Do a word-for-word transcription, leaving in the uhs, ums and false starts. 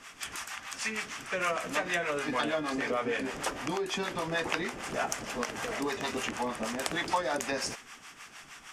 Sì, però italiano del italiano sì, va bene. duecento metri, yeah. duecentocinquanta metri, poi a destra.